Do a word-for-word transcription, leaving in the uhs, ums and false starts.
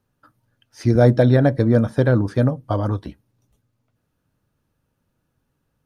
Ciudad italiana que vio nacer a Luciano Pavarotti.